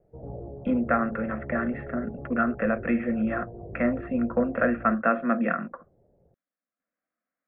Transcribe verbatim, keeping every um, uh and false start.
Intanto in Afghanistan, durante la prigionia, Ken si incontra il Fantasma Bianco.